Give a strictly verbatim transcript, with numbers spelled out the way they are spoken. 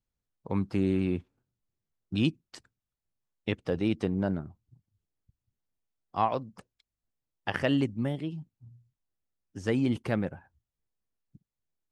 قمت جيت ابتديت ان انا اقعد اخلي دماغي زي الكاميرا.